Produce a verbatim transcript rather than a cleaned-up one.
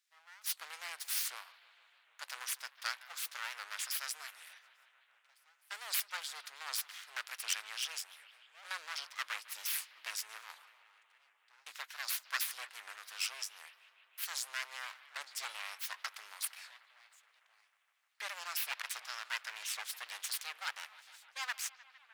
вспоминает все, потому что так устроено наше сознание. Оно использует мозг на протяжении жизни, но может обойтись без него. И как раз в последние минуты жизни сознание отделяется от мозга. Первый раз я прочитал об этом еще в студенческие годы. Я вообще...